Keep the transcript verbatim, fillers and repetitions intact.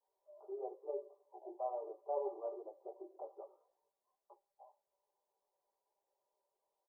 River Plate ocupaba el octavo lugar de la clasificación.